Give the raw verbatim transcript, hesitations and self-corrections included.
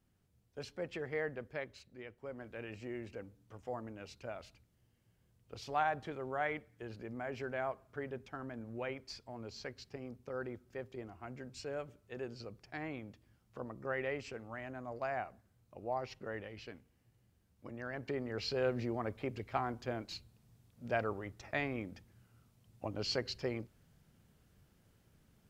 This picture here depicts the equipment that is used in performing this test. The slide to the right is the measured out predetermined weights on the sixteen, thirty, fifty, and one hundred sieve. It is obtained from a gradation ran in a lab, a wash gradation. When you're emptying your sieves, you want to keep the contents that are retained on the sixteen.